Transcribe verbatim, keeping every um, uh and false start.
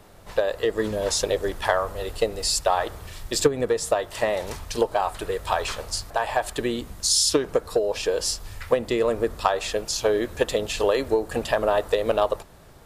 Uh, every nurse and every paramedic in this state is doing the best they can to look after their patients. They have to be super cautious when dealing with patients who potentially will contaminate them and other